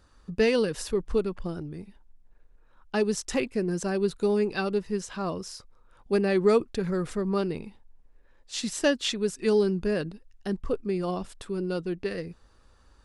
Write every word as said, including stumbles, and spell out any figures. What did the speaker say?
Bailiffs were put upon me. I was taken as I was going out of his house, when I wrote to her for money. She said she was ill in bed, and put me off to another day.